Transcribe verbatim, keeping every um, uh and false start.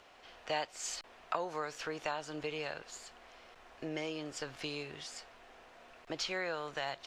That's over three thousand videos, millions of views, material that